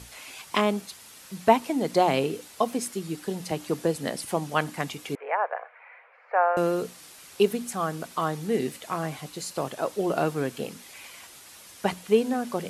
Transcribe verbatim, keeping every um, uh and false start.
And back in the day, obviously you couldn't take your business from one country to the other. So every time I moved, I had to start all over again. But then I got